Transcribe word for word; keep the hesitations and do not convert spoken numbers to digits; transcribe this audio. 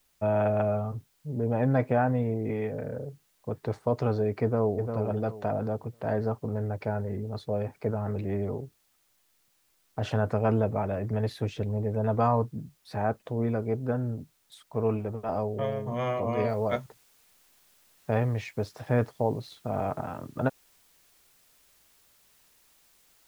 آه، بما انك يعني آه، كنت في فترة زي كده وتغلبت على ده، كنت عايز اخد منك يعني نصايح كده اعمل ايه و- عشان اتغلب على ادمان السوشيال ميديا ده. انا بقعد ساعات طويلة جدا سكرول بقى اه وتضييع اه اه وقت، فاهم؟ مش بستفاد خالص. فانا